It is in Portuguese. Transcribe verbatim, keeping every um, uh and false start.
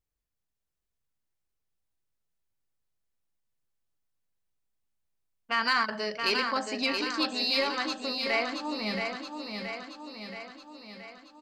Danada, ele conseguiu o que queria, mas por um breve momento.